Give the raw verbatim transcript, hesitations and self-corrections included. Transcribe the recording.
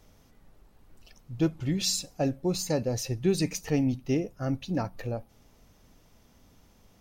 De plus, elle possède à ses deux extrémités un pinacle.